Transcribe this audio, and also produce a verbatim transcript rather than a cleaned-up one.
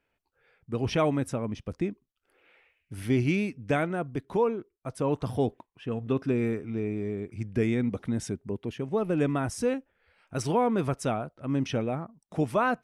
בראשה עומד שר המשפטים, והיא דנה בכל הצעות החוק שעומדות להתדיין בכנסת באותו שבוע, ולמעשה הזרוע המבצעת, הממשלה, קובעת